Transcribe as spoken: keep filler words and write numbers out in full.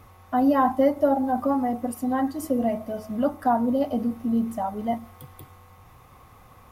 Hayate torna come personaggio segreto, sbloccabile ed utilizzabile.